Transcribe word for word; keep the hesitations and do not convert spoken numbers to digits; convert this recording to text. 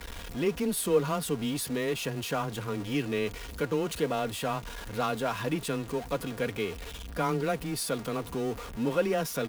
لیکن سولہ سو بیس میں شہنشاہ جہانگیر نے کٹوچ کے بادشاہ راجہ ہری چند کو قتل کر کے کانگڑا کی سلطنت کو مغلیہ سلطنت